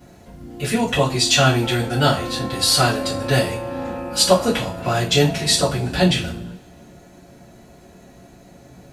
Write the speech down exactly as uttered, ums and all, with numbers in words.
If your clock is chiming during the night and is silent in the day, stop the clock by gently stopping the pendulum.